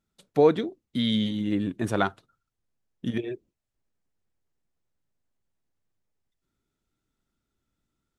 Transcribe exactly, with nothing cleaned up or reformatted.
pollo y ensalada. Y de-